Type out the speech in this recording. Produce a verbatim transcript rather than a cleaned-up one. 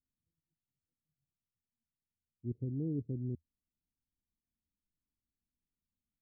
Выходные, выходные.